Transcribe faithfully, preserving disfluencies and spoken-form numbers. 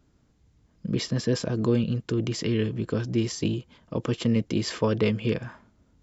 businesses are going into this area because they see opportunities for them here